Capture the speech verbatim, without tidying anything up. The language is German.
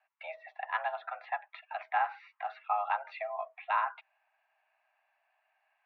Dies ist ein anderes Konzept als das, das Frau Randzio-Plath